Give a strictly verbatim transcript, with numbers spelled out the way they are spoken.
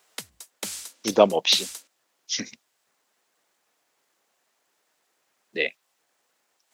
부담 없이. 네.